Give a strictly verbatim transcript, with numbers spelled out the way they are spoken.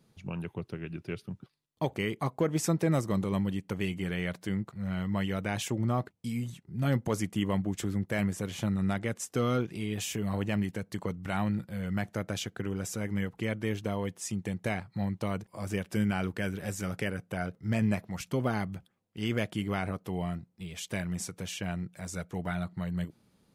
most gyakorlatilag egyetértünk. Oké, okay, akkor viszont én azt gondolom, hogy itt a végére értünk mai adásunknak. Így nagyon pozitívan búcsúzunk természetesen a Nuggets-től, és ahogy említettük, ott Brown megtartása körül lesz a legnagyobb kérdés, de ahogy szintén te mondtad, azért önálluk ezzel a kerettel mennek most tovább, évekig várhatóan, és természetesen ezzel próbálnak majd meg